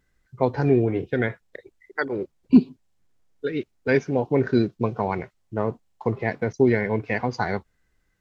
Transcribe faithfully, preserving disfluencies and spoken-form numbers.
เขาธนูนี่ใช่ไหมธนูแล้วอีกแล้วไอ้สโมกมันคือมังกรอ่ะแล้วคนแคะจะสู้ยังไงคนแคะเขาสายแบบ